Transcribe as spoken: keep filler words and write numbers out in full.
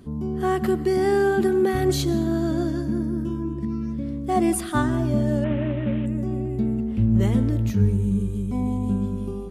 I could build a mansion that is higher than the tree.